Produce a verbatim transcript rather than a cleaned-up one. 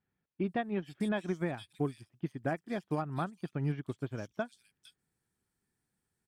ήταν η Ιωσήφινα Γρυβαία, πολιτιστική συντάκτρια στο One Man και στο News είκοσι τέσσερα επτά.